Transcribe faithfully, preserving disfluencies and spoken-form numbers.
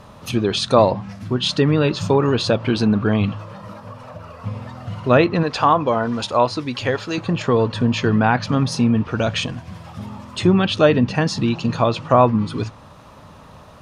through their skull, which stimulates photoreceptors in the brain. Light in the tom barn must also be carefully controlled to ensure maximum semen production. Too much light intensity can cause problems with